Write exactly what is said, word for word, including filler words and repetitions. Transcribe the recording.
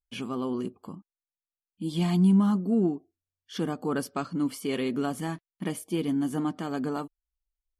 сдерживала улыбку. «Я не могу!» Широко распахнув серые глаза, растерянно замотала головой.